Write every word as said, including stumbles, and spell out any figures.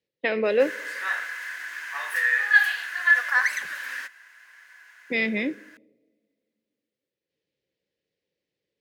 হ্যাঁ, বলো। হুম, হুম।